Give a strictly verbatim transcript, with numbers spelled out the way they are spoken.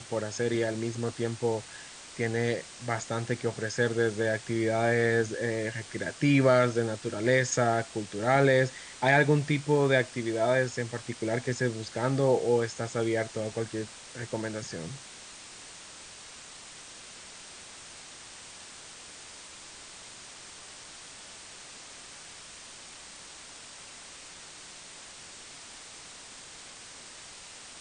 por hacer y al mismo tiempo tiene bastante que ofrecer desde actividades eh, recreativas, de naturaleza, culturales. ¿Hay algún tipo de actividades en particular que estés buscando o estás abierto a cualquier recomendación?